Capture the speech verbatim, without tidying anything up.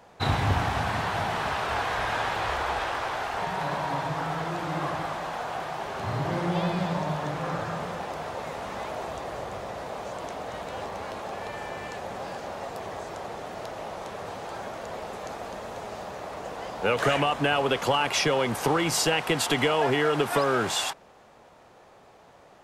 They'll come up now with the clock showing three seconds to go here in the first.